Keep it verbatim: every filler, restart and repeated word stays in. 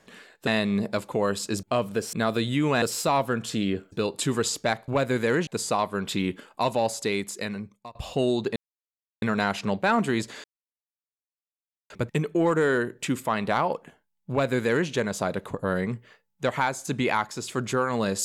then, of course, is of this. Now, the U N, the sovereignty built to respect whether there is the sovereignty of all states and uphold international boundaries. But in order to find out whether there is genocide occurring, there has to be access for journalists